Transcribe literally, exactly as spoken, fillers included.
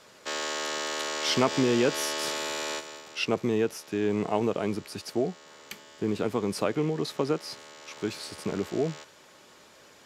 Schnapp mir jetzt, schnapp mir jetzt den A eins eins zwei, den ich einfach in Cycle-Modus versetze. Sprich, es ist jetzt ein L F O.